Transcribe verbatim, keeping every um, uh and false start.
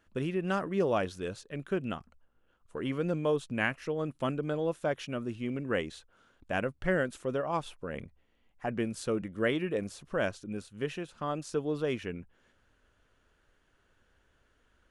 but he did not realize this and could not. For even the most natural and fundamental affection of the human race, that of parents for their offspring, had been so degraded and suppressed in this vicious Han civilization